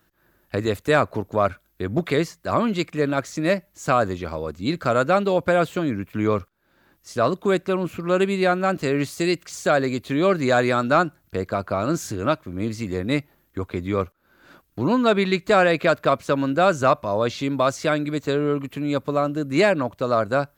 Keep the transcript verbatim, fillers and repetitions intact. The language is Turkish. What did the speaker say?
Hedefte Akurk var ve bu kez daha öncekilerin aksine sadece hava değil karadan da operasyon yürütülüyor. Silahlı kuvvetler unsurları bir yandan teröristleri etkisiz hale getiriyor, diğer yandan P K K'nın sığınak ve mevzilerini yok ediyor. Bununla birlikte harekat kapsamında Z A P, Avaşin, Basyan gibi terör örgütünün yapılandığı diğer noktalarda